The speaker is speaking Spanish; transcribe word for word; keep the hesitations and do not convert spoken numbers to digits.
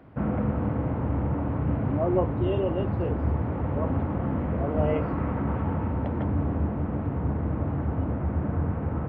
No lo quiero, leches. No, haga eso.